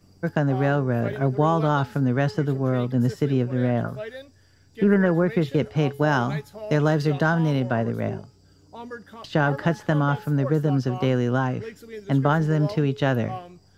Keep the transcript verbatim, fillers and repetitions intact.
work on the railroad are walled off from the rest of the world in the city of the rail. Even though workers get paid well, their lives are dominated by the rail. This job cuts them off from the rhythms of daily life and bonds them to each other,